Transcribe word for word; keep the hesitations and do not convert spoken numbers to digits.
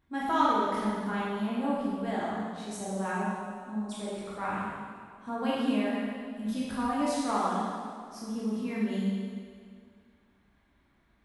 My father will come and find me. I know he will, she said aloud, almost ready to cry. I'll wait here and keep calling Estralla so he will hear me.